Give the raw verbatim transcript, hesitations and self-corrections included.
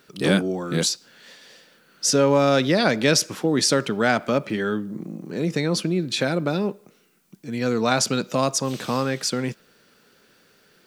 the yeah, wars. Yeah. So, uh, yeah, I guess before we start to wrap up here, anything else we need to chat about? Any other last minute thoughts on comics or anything?